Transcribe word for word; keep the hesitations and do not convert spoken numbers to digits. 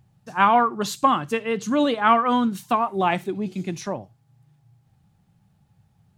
our response. It's really our own thought life that we can control.